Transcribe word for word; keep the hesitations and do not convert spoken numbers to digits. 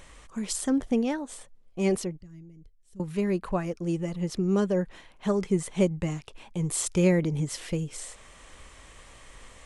or something else," answered Diamond, so very quietly that his mother held his head back and stared in his face.